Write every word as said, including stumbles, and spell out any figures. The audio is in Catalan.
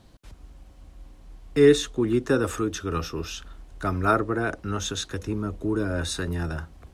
És collita de fruits grossos, que amb l'arbre no s'escatima cura assenyada.